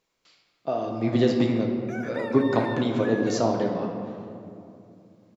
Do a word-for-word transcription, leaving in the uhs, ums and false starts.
Uh, maybe just being a, a good company for them, because some of them are